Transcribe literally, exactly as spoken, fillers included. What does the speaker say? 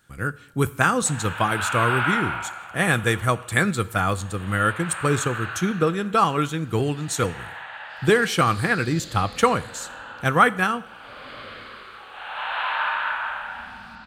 winner with thousands of five-star reviews, and they've helped tens of thousands of Americans place over two billion dollars in gold and silver. They're Sean Hannity's top choice. And right now,